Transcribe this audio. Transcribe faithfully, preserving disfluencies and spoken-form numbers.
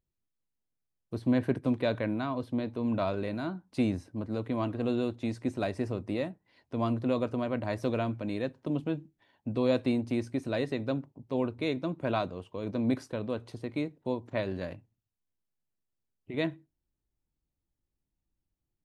उसमें फिर तुम क्या करना, उसमें तुम डाल देना चीज़, मतलब कि मान के चलो जो चीज़ की स्लाइसेस होती है, तो मान के चलो अगर तुम्हारे पास ढाई सौ ग्राम पनीर है तो तुम उसमें दो या तीन चीज़ की स्लाइस एकदम तोड़ के एकदम फैला दो, उसको एकदम मिक्स कर दो अच्छे से कि वो फैल जाए। ठीक है।